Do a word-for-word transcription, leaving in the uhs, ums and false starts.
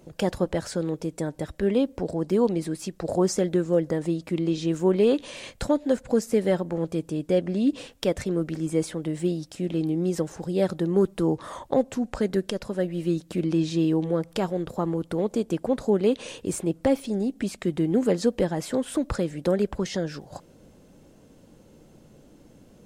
Quatre personnes ont été interpellées pour rodéo, mais aussi pour recel de vol d'un véhicule léger volé. trente-neuf procès-verbaux ont été établis, quatre immobilisations de véhicules et une mise en fourrière de motos. En tout, près de quatre-vingt-huit véhicules légers et au moins quarante-trois motos ont été contrôlés et ce n'est pas fini puisque de nouvelles opérations sont prévues dans les prochains jours.